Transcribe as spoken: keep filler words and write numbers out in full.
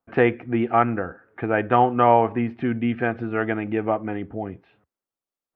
take the under because I don't know if these two defenses are going to give up many points.